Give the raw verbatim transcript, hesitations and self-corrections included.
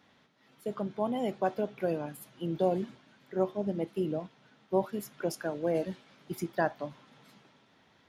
Se compone de cuatro pruebas: indol, rojo de metilo, Voges-Proskauer y citrato.